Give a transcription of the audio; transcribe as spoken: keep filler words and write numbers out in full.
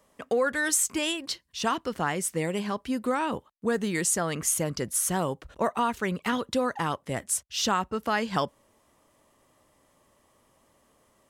Orders stage? Shopify's there to help you grow. Whether you're selling scented soap or offering outdoor outfits, Shopify helps.